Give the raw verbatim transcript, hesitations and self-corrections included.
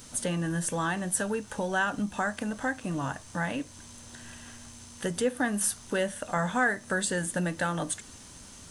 staying in this line, and so we pull out and park in the parking lot, right? The difference with our heart versus the McDonald's